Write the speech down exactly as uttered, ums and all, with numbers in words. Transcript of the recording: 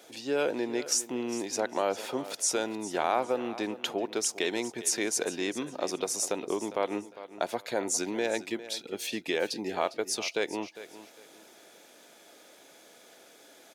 wir in den nächsten, ich sag mal, fünfzehn Jahren den Tod des Gaming-P Cs erleben? Also, dass es dann irgendwann einfach keinen Sinn mehr ergibt, viel Geld in die Hardware zu stecken?